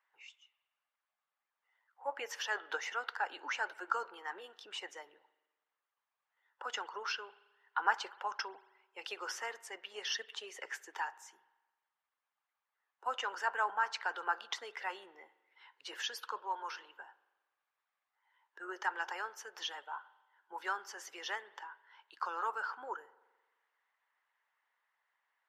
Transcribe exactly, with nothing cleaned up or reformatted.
Chłopiec wszedł do środka i usiadł wygodnie na miękkim siedzeniu. Pociąg ruszył, a Maciek poczuł, jak jego serce bije szybciej z ekscytacji. Pociąg zabrał Maćka do magicznej krainy, gdzie wszystko było możliwe. Były tam latające drzewa, mówiące zwierzęta i kolorowe chmury.